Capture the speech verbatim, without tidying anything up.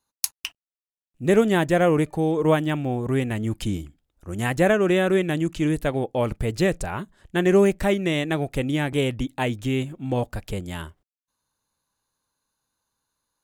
Nĩ rũnyanjara rũrĩkũ rwa nyamũ rwĩna nyuki? Rũnyanjara rũrĩa rwĩna nyuki rwĩtagwo Olpejeta na nĩ rũĩkaine na gũkenia agendi aingĩ moka Kenya.